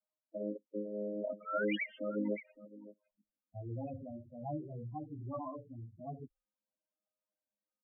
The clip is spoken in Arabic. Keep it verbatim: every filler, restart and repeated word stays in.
خلي بالك لو اشتغلت لو حد اتجرى اصلا اشتغلت